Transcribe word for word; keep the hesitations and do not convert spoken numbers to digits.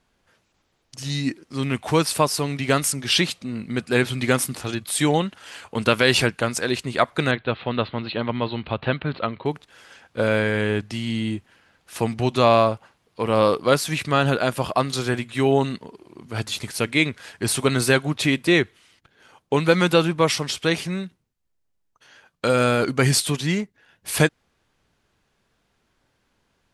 die so eine Kurzfassung, die ganzen Geschichten miterlebst und die ganzen Traditionen. Und da wäre ich halt ganz ehrlich nicht abgeneigt davon, dass man sich einfach mal so ein paar Tempels anguckt, äh, die vom Buddha oder weißt du, wie ich meine, halt einfach andere Religionen, hätte ich nichts dagegen. Ist sogar eine sehr gute Idee. Und wenn wir darüber schon sprechen, äh, über Historie, fällt